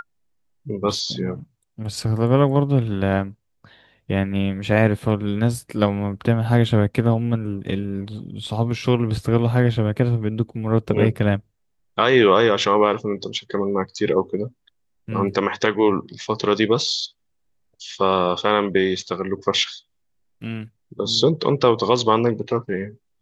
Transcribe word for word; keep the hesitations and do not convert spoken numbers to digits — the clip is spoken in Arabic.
بس يعني. بس خلي بالك برضه ال يعني مش عارف، هو الناس لو بتعمل حاجة شبه كده، هم ال... ال... صحاب الشغل بيستغلوا حاجة شبه كده فبيدوك مرتب أي مم. كلام. ايوه ايوه، عشان هو بعرف ان انت مش هتكمل معاه كتير او كده، او مم. انت محتاجه الفترة دي بس، ففعلا بيستغلوك فشخ. مم. بس انت انت غصب عنك بتروح ايه.